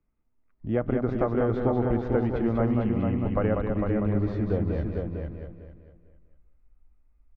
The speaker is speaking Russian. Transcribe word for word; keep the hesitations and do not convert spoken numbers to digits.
Я предоставляю слово представителю Намибии по порядку ведения заседания.